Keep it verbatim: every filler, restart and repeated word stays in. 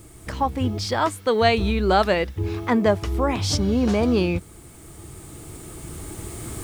Coffee just the way you love it, and the fresh new menu.